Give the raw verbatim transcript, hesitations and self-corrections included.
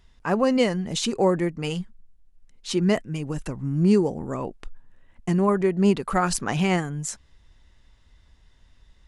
I went in as she ordered me. She met me with a mule rope and ordered me to cross my hands.